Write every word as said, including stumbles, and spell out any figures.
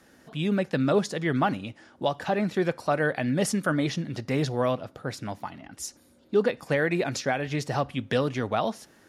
You make the most of your money while cutting through the clutter and misinformation in today's world of personal finance. You'll get clarity on strategies to help you build your wealth,